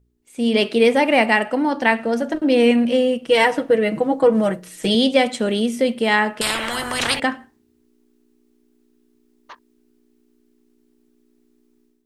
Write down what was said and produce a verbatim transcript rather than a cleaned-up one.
Si le quieres agregar como otra cosa, también eh, queda súper bien como con morcilla, chorizo y queda, queda muy, muy rica.